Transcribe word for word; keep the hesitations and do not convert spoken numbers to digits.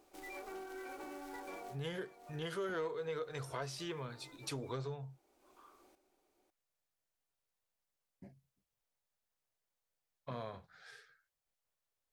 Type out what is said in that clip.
您是您说是那个那华西吗？就就五棵松。哦，